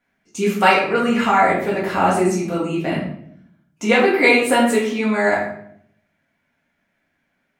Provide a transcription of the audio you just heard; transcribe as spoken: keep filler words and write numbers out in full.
Do you fight really hard for the causes you believe in? Do you have a great sense of humor?